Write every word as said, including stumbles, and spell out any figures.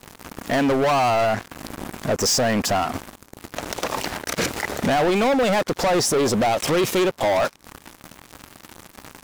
and the wire at the same time. Now we normally have to place these about three feet apart.